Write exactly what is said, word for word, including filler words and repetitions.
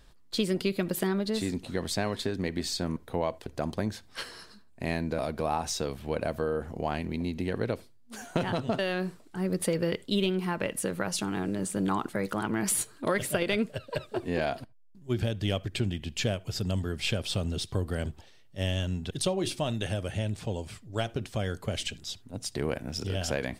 Cheese and cucumber sandwiches? Cheese and cucumber sandwiches, maybe some co-op dumplings, and a glass of whatever wine we need to get rid of. Yeah, the, I would say the eating habits of restaurant owners are not very glamorous or exciting. Yeah. We've had the opportunity to chat with a number of chefs on this program, and it's always fun to have a handful of rapid-fire questions. Let's do it. This is yeah. exciting.